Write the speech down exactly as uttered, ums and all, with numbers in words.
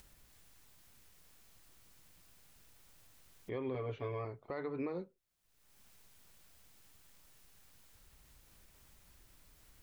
يلا يا باشا، أنا معاك. في حاجة في دماغك؟